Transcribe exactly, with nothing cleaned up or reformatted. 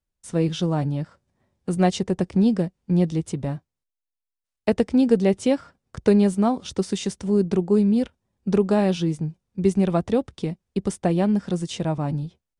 в своих желаниях, значит, эта книга не для тебя. Эта книга для тех, кто не знал, что существует другой мир, другая жизнь, без нервотрепки и постоянных разочарований.